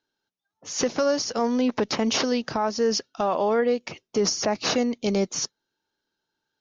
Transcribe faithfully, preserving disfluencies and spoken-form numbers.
Syphilis only potentially causes aortic dissection in its